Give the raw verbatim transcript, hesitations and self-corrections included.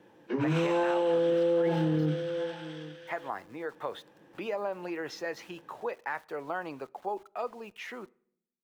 Headline, New York Post. B L M leader says he quit after learning the, quote, ugly truth